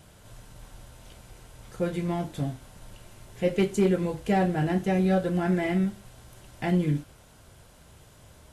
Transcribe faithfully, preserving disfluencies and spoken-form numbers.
Creux du menton. Répéter le mot calme à l'intérieur de moi-même. Annule.